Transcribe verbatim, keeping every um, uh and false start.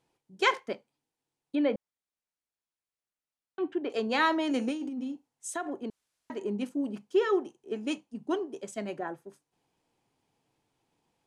gerte ina ƴamtude e ñaameele leydi ndi sabu ina e ndefuuji keewɗi e leƴƴi gonɗi e Sénégal fof.